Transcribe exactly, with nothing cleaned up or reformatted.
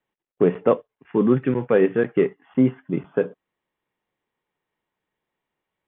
Questo fu l'ultimo paese che si iscrisse.